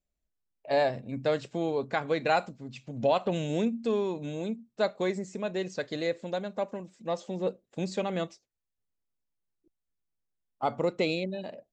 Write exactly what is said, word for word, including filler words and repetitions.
É, então, tipo, carboidrato, tipo, botam muito, muita coisa em cima dele, só que ele é fundamental para o nosso fun- funcionamento. A proteína